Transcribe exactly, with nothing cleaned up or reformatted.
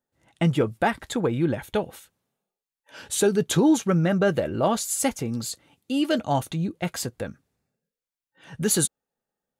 and you're back to where you left off. So the tools remember their last settings even after you exit them. This is